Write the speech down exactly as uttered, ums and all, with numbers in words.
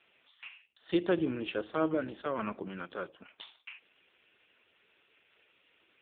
Sita jumlisha saba ni sawa na kumi na tatu.